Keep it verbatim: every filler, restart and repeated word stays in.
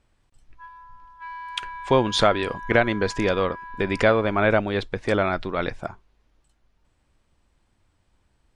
Fue un sabio, gran investigador, dedicado de manera muy especial a la naturaleza.